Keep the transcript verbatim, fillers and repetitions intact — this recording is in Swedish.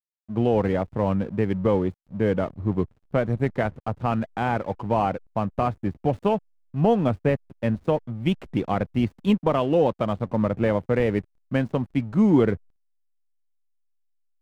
Gloria från David Bowies döda huvud. För att jag tycker att, att han är och var fantastisk på så många sätt, en så viktig artist. Inte bara låtarna som kommer att leva för evigt, men som figur